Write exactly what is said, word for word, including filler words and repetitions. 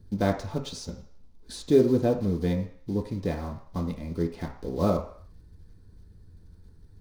and back to Hutcheson, who stood without moving, looking down on the angry cat below.